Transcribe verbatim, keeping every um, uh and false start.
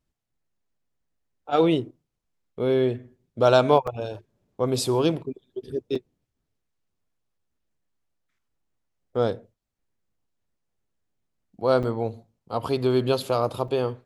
Ah oui, oui, oui. Bah la mort, euh, ouais, mais c'est horrible comment ils le traiter. Ouais, ouais, mais bon. Après, il devait bien se faire rattraper, hein.